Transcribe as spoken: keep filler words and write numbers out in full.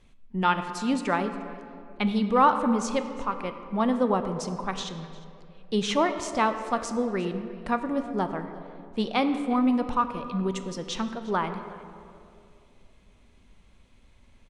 Not if it's used right. And he brought from his hip pocket one of the weapons in question. A short, stout, flexible reed covered with leather, the end forming a pocket in which was a chunk of lead.